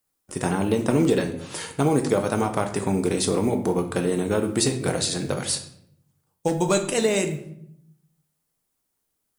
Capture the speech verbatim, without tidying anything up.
Tanaalleen tanum jedhan namoonni itti gaafatamaa paartii Koongireesii Oromoo obbo Baqqalee Nagaa dubbise garasiisan dabarsa. Obbo Baqqaleen